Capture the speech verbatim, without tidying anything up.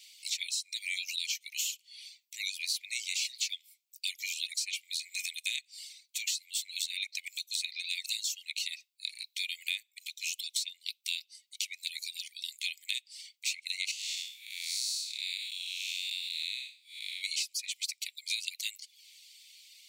içerisinde bir yolculuğa çıkıyoruz. Programın ismini Yeşilçam. Arkeoloji olarak seçmemizin nedeni de Türk sinemasının özellikle bin dokuz yüz ellilerden sonraki e, dönemine, bin dokuz yüz doksan hatta iki binlere kadar olan dönemine bir şekilde yeşil bir isim seçmiştik kendimize zaten.